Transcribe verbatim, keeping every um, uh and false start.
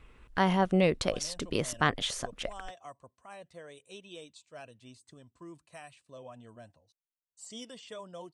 I have no taste to be a Spanish subject. Our proprietary eighty-eight strategies to improve cash flow on your rentals. See the show notes